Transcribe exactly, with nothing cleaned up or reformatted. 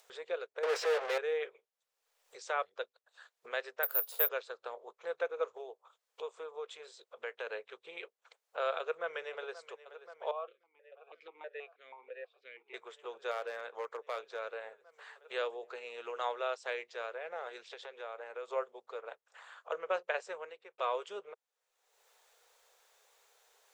मुझे क्या लगता है, जैसे मेरे हिसाब तक मैं जितना खर्चा कर सकता हूँ उतने तक अगर हो तो फिर वो चीज बेटर है, क्योंकि अ, अगर मैं मिनिमलिस्ट हूँ और मतलब मैं देख रहा हूँ मेरे सोसाइटी कुछ लोग जा रहे हैं वाटर पार्क जा रहे हैं या वो कहीं लोनावला साइड जा रहे हैं ना, हिल स्टेशन जा रहे हैं, रिजॉर्ट बुक कर रहे हैं, और मेरे पास पैसे होने के बावजूद